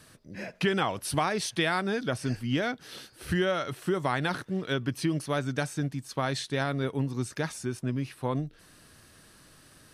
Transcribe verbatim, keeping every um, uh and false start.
Genau, zwei Sterne, das sind wir, für, für Weihnachten, äh, beziehungsweise das sind die zwei Sterne unseres Gastes, nämlich von